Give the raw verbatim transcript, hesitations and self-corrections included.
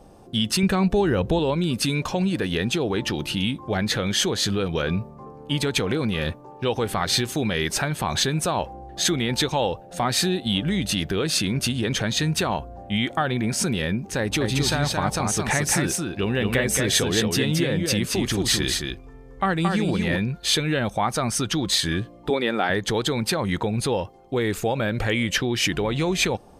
以金刚般若波罗蜜经空义的研究为主题，完成硕士论文。一九九六年，若慧法师赴美参访深造，数年之后，法师以律己德行及言传身教，于二零零四年在旧金山华藏寺开寺，荣任该寺首任监院及副住持。二零一五年升任华藏寺住持，多年来着重教育工作，为佛门培育出许多优秀